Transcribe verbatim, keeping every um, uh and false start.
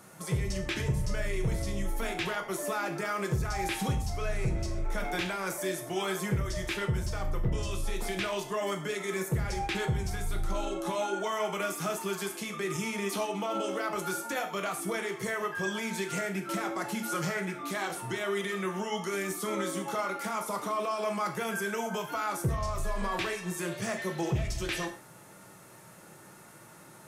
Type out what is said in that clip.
And you bitch made, wishing you fake rappers slide down a giant switchblade. Cut the nonsense, boys, you know you trippin'. Stop the bullshit, your nose growing bigger than Scottie Pippen's. It's a cold, cold world, but us hustlers just keep it heated. Told mumble rappers to step, but I swear they paraplegic. Handicap, I keep some handicaps buried in the Ruger. And soon as you call the cops, I'll call all of my guns in Uber. Five stars on my ratings, impeccable, extra.